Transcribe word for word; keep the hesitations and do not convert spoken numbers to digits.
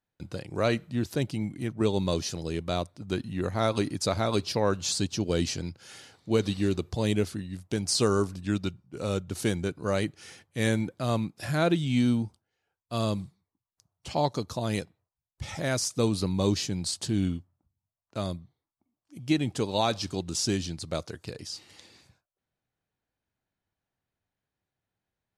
thing, right? You're thinking it real emotionally about that. You're highly, it's a highly charged situation, whether you're the plaintiff or you've been served, you're the uh, defendant, right? And um, how do you um, talk a client past those emotions to um, getting to logical decisions about their case?